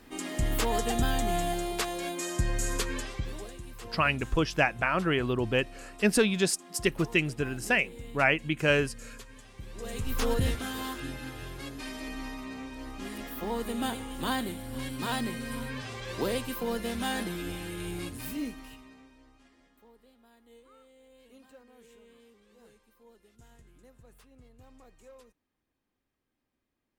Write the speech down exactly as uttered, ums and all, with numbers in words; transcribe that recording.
for the money. Trying to push that boundary a little bit. And so you just stick with things that are the same, right? Because for the money, money, money, waiting for the money. Zeke. For the money. International. Waiting for the money. Never seen a number girls.